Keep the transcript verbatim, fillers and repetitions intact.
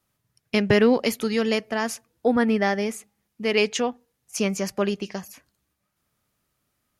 En Perú estudió Letras, Humanidades, Derecho, Ciencias Políticas.